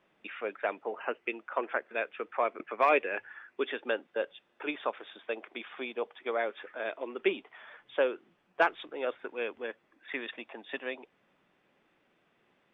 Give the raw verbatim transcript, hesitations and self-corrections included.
for example, has been contracted out to a private provider, which has meant that police officers then can be freed up to go out uh, on the beat. So that's something else that we're, we're seriously considering.